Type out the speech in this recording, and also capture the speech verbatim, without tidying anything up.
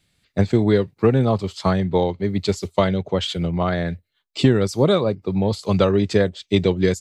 And Phil, we are running out of time, but maybe just a final question on my end. Curious, what are like the most underrated A W S